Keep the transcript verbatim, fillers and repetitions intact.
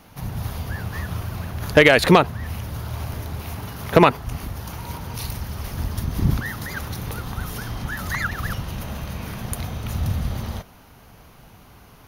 Hey guys, come on. Come on.